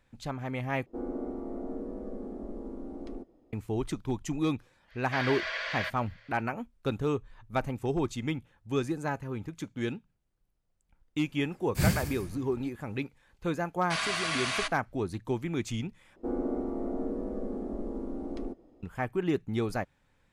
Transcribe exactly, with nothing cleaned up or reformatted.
không trăm hai mươi hai. Thành phố trực thuộc Trung ương là Hà Nội, Hải Phòng, Đà Nẵng, Cần Thơ và thành phố Hồ Chí Minh vừa diễn ra theo hình thức trực tuyến. Ý kiến của các đại biểu dự hội nghị khẳng định thời gian qua trước diễn biến phức tạp của dịch covid mười chín, khai quyết liệt nhiều giải